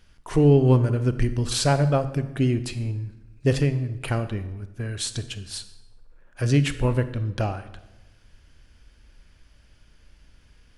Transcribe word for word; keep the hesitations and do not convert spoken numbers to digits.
Cruel women of the people sat about the guillotine, knitting and counting with their stitches, as each poor victim died.